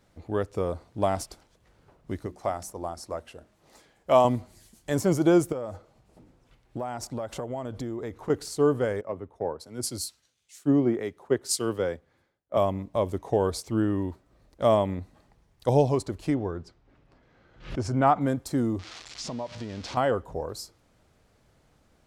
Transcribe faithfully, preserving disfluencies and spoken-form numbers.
We're at the last week of class, the last lecture. Um, and since it is the last lecture, I want to do a quick survey of the course. And this is truly a quick survey um, of the course through um, a whole host of keywords. This is not meant to sum up the entire course.